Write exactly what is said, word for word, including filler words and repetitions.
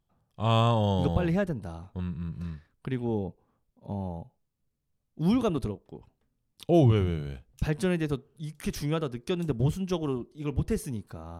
아, 어. 이거 빨리 해야 된다. 음, 음, 음. 그리고 어 우울감도 들었고. 어, 왜, 왜, 왜? 발전에 대해서 이렇게 중요하다 느꼈는데 모순적으로 이걸 못했으니까.